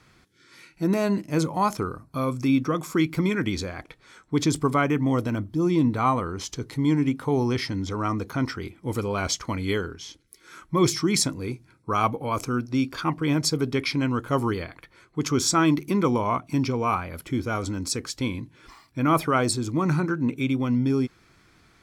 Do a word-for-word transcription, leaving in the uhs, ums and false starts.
And then as author of the Drug-Free Communities Act, which has provided more than a billion dollars to community coalitions around the country over the last twenty years. Most recently, Rob authored the Comprehensive Addiction and Recovery Act, which was signed into law in July of two thousand sixteen and authorizes one hundred eighty-one million dollars